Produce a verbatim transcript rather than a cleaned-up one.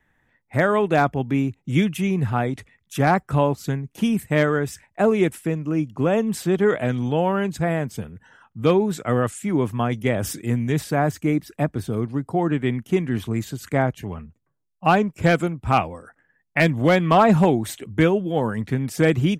Harold Appleby, Eugene Height, Jack Coulson, Keith Harris, Elliot Findlay, Glenn Sitter, and Lawrence Hansen. Those are a few of my guests in this Sascapes episode recorded in Kindersley, Saskatchewan. I'm Kevin Power, and when my host, Bill Warrington, said he'd